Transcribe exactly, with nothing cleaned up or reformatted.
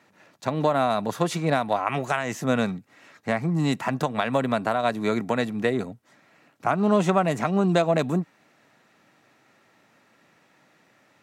정보나 뭐 소식이나 뭐 아무거나 있으면은 그냥 행진이 단톡 말머리만 달아가지고 여기를 보내주면 돼요. 단문 오십 원에 장문 백 원에 문